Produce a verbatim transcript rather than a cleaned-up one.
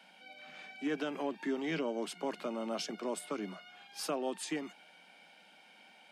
Jedan od pionira ovog sporta na našim prostorima, sa Locijem,